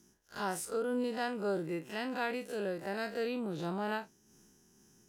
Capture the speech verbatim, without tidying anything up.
खास करून निदान गर्देंतल्यान गाडी चलयतना तरी म्हज्या मनाक